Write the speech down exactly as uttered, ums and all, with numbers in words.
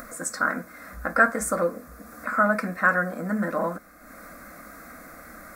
this time. I've got this little harlequin pattern in the middle.